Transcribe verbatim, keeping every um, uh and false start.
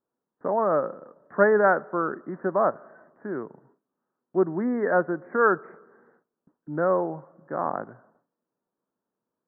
So I want to pray that for each of us, too. Would we as a church know God?